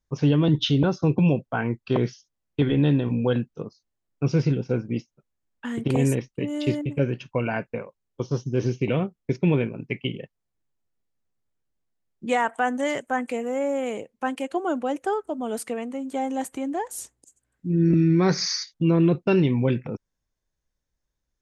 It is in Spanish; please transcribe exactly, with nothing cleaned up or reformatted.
o se llaman chinos, son como panques que vienen envueltos. No sé si los has visto. Que tienen Pancakes. este eh, chispitas de chocolate o cosas de ese estilo. Es como de mantequilla. Ya, pan de, panque de, panque como envuelto, como los que venden ya en las tiendas. Mm, Más, no, no tan envueltos.